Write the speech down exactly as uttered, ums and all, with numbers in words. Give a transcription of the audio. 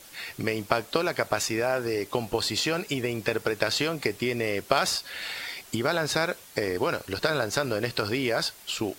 Me impactó la capacidad de composición y de interpretación que tiene Paz, y va a lanzar, eh, bueno, lo están lanzando en estos días, su